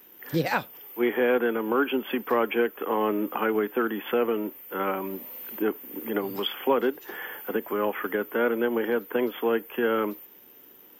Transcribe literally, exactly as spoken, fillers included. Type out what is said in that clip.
Yeah. We had an emergency project on Highway thirty-seven um, that, you know, was flooded. I think we all forget that. And then we had things like um,